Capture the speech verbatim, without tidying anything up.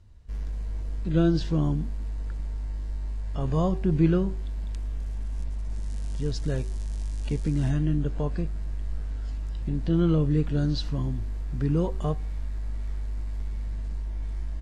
runs from above to below, just like keeping a hand in the pocket. Internal oblique runs from below up